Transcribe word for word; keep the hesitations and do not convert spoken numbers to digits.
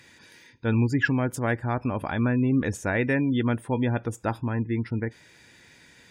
dann muss ich schon mal zwei Karten auf einmal nehmen, es sei denn, jemand vor mir hat das Dach meinetwegen schon weg.